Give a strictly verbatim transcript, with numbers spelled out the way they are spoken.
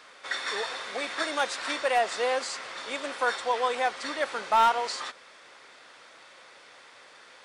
We pretty much keep it as is, even for twelve. Well, you have two different bottles.